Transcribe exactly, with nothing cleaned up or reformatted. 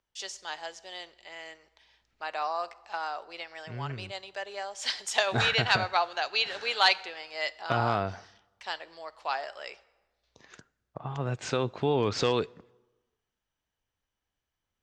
Just my husband and, and my dog. Uh, we didn't really want to meet Mm. anybody else, so we didn't have a problem with that. We we like doing it uh, Uh, kind of more quietly. oh, that's so cool. So